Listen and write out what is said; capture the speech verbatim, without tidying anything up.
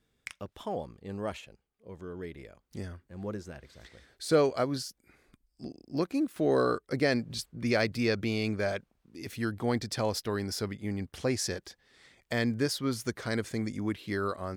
a poem in Russian over a radio. Yeah. And what is that exactly? So I was looking for, again, just the idea being that if you're going to tell a story in the Soviet Union, place it. And this was the kind of thing that you would hear on